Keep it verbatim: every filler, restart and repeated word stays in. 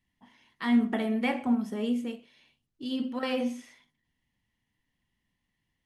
a emprender, como se dice. Y pues